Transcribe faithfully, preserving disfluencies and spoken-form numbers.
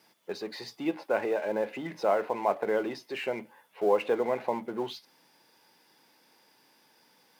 Es existiert daher eine Vielzahl von materialistischen Vorstellungen vom Bewusstsein.